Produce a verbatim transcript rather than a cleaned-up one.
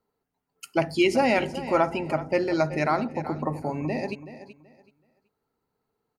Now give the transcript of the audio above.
La chiesa è articolata in cappelle laterali poco profonde,